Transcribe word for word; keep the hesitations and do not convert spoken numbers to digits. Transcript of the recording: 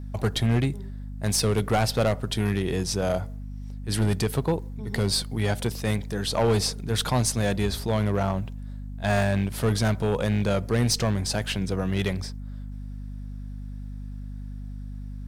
opportunity, and so to grasp that opportunity is uh, is really difficult mm-hmm. because we have to think. There's always there's constantly ideas flowing around, and for example, in the brainstorming sections of our meetings,